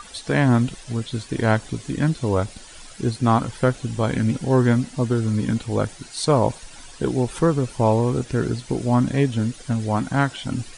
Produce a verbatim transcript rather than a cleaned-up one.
Stand, which is the act of the intellect, is not affected by any organ other than the intellect itself. It will further follow that there is but one agent and one action,